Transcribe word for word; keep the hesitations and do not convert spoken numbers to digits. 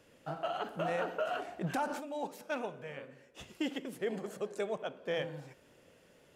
脱毛サロンでひげ全部剃ってもらって